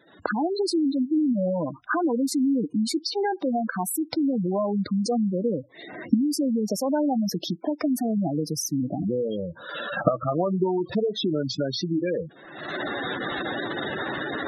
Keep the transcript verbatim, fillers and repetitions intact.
다음 소식은 좀 흥미해요. 한 어르신이 이십칠 년 동안 가스통에 모아온 동전들을 이웃에게서 써달라면서 기탁한 사연이 알려졌습니다. 네, 아, 강원도 태백시는 지난 십일에